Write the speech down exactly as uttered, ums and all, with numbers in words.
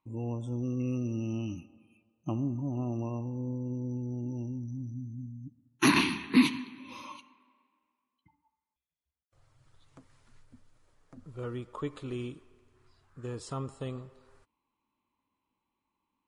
vô dung nam mô. Very quickly, there's something